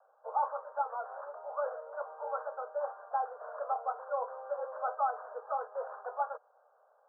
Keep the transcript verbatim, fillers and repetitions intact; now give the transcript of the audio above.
Rencontrer ta magie pour réussir, pour me tenter. La musique c'est ma passion, c'est rythme ma taille, je chante, c'est pas